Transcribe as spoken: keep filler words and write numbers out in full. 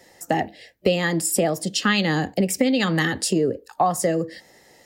that banned sales to China. And expanding on that too, also